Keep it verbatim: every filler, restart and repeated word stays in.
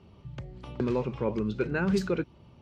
A lot of problems, but now he's got a